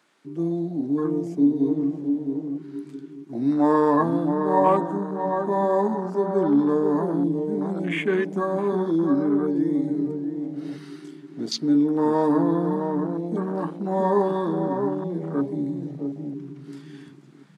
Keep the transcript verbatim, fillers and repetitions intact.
أما بعد فأعوذ بالله من الشيطان الرجيم بسم الله الرحمن الرحيم